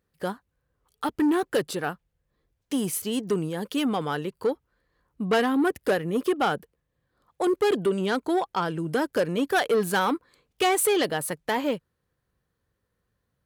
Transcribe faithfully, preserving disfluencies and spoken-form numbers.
کا اپنا کچرا تیسری دنیا کے ممالک کو برآمد کرنے کے بعد ان پر دنیا کو آلودہ کرنے کا الزام کیسے لگا سکتا ہے؟